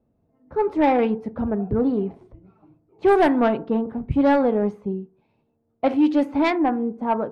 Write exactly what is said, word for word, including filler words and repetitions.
Contrary to common belief, children won't gain computer literacy if you just hand them tablet